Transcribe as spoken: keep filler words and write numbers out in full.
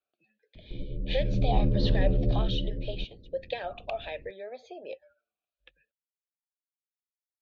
Hence, they are prescribed with caution in patients with gout or hyperuricemia.